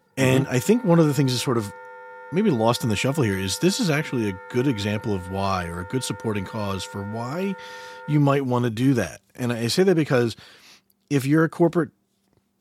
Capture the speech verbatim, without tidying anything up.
And mm-hmm. I think one of the things that's sort of maybe lost in the shuffle here is this is actually a good example of why, or a good supporting cause for why you might want to do that. And I say that because if you're a corporate